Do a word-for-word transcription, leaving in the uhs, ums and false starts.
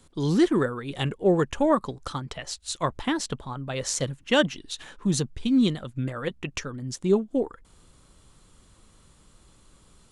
Literary and oratorical contests are passed upon by a set of judges, whose opinion of merit determines the award.